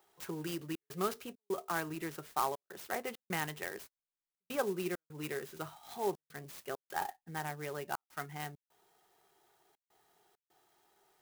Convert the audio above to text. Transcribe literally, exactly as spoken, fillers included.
to lead leaders. Most people are leaders of followers, right? They're just managers. To be a leader of leaders is a whole different skill set, and that I really got from him.